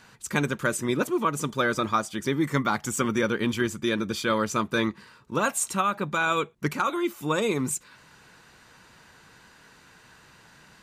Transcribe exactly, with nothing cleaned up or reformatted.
It's kind of depressing me. Let's move on to some players on hot streaks. Maybe we can come back to some of the other injuries at the end of the show or something. Let's talk about the Calgary Flames.